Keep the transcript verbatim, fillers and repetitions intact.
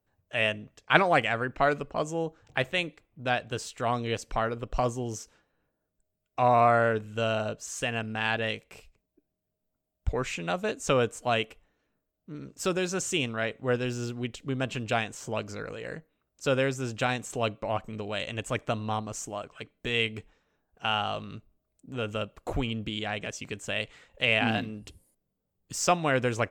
And I don't like every part of the puzzle. I think that the strongest part of the puzzles are the cinematic portion of it. So it's like, so there's a scene, right, where there's this, we we mentioned giant slugs earlier. So there's this giant slug blocking the way, and it's like the mama slug, like big, um, the the queen bee, I guess you could say. And mm. somewhere there's like